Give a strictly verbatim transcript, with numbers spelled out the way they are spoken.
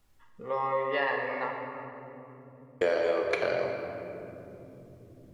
Lo Yen. Ok, ok.